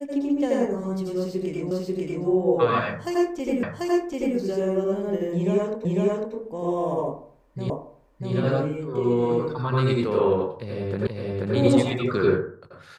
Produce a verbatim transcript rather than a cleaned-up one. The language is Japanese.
みたいな感じがするけど、するけど、はい、入ってる、入ってる具材はなんだよ、ニラ、ニラとか、ニラと玉ねぎと、えっと、えっと、にんにく